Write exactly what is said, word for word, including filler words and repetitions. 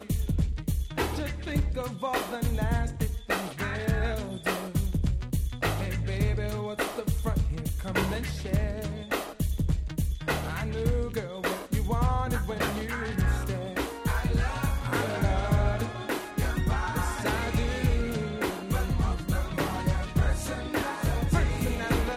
To think of all the nasty things they'll do. Hey baby, what's the front here? Come and share. I knew, girl, what you wanted when you said I love, I love your body. Yes, I do. But most of all, your personality.